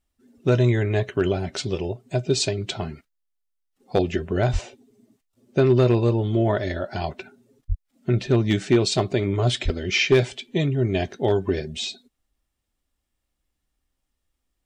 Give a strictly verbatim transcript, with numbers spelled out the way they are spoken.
letting your neck relax a little at the same time. Hold your breath, then let a little more air out, until you feel something muscular shift in your neck or ribs.